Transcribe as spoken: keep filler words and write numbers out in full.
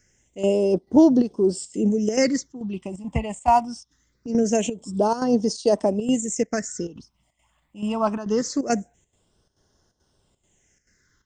é, públicos e mulheres públicas interessados em nos ajudar a vestir a camisa e ser parceiros. E eu agradeço a